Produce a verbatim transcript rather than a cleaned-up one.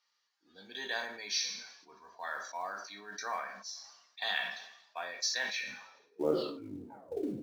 Limited animation would require far fewer drawings, and, by extension, less